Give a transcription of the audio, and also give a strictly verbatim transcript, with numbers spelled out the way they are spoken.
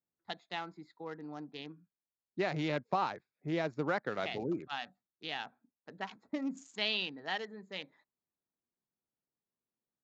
touchdowns he scored in one game? Yeah, he had five. He has the record, okay, I believe. Five. Yeah, but that's insane. That is insane.